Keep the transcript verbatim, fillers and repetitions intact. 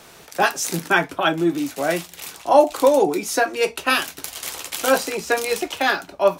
That's the Magpie Movies way. Oh, cool. He sent me a cap. First thing he sent me is a cap of